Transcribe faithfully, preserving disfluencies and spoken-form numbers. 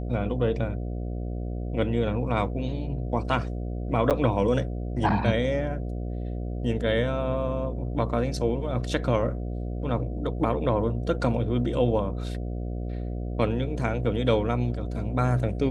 là lúc đấy là gần như là lúc nào cũng quá tải, báo động đỏ luôn đấy. Nhìn cái nhìn cái uh, báo cáo doanh số lúc nào checker ấy, lúc nào cũng động báo động đỏ luôn, tất cả mọi thứ bị over. Còn những tháng kiểu như đầu năm, kiểu tháng ba tháng tư